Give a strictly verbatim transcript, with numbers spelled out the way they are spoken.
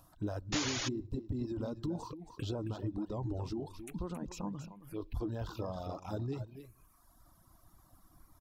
la déléguée des Pays de la Dour, Jeanne-Marie Boudin, bonjour. Bonjour Alexandre. Votre première euh, année